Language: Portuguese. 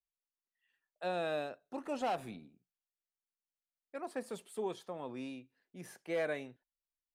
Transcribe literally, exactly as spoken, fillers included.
Uh, porque eu já vi. Eu não sei se as pessoas estão ali e se querem